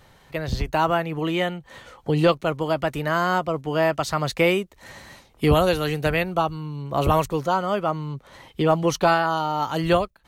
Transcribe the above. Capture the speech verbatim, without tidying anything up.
que necessitaven i volien un lloc per poder patinar, per poder passar amb skate, i bueno, des de l'Ajuntament vam, els vam escoltar, no? I vam, i vam buscar el lloc